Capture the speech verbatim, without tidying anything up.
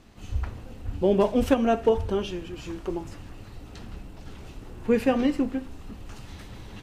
Bon, bah, on ferme la porte, hein, je, je, je commence. Vous pouvez fermer, s'il vous plaît?